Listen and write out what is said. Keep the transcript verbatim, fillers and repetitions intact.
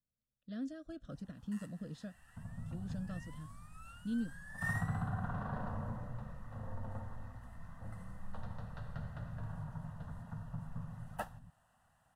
梁家辉跑去打听怎么回事，服务生告诉他，你女